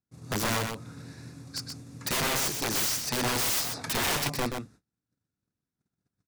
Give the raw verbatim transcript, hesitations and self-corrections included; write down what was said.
Also Thema ist, Thema ist Thematik